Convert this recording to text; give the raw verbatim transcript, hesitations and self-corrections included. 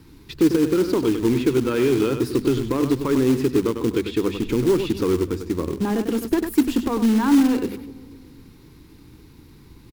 się tym zainteresować, bo mi się wydaje, że jest to też bardzo fajna inicjatywa w kontekście właśnie ciągłości całego festiwalu. Na retrospekcji przypominamy